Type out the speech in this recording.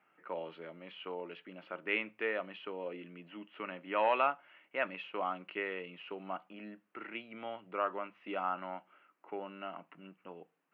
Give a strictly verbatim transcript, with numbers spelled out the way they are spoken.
cose, ha messo le spinasse ardente, ha messo il Mizutsune viola e ha messo anche, insomma, il primo drago anziano con appunto